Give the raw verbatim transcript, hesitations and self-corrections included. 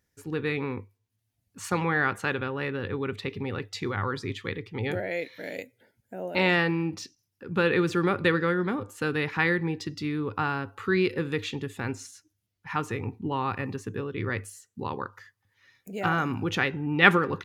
living somewhere outside of L A that it would have taken me like two hours each way to commute. Right, right. L A. And, but it was remote. They were going remote. So they hired me to do uh, pre-eviction defense housing law and disability rights law work. Yeah. Um, which I never looked